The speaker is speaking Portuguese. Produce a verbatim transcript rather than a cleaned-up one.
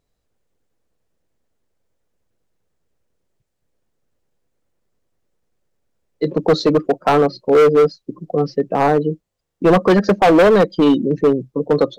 E tu consigo focar nas coisas, fico com ansiedade. E uma coisa que você falou, né, que, enfim, por conta do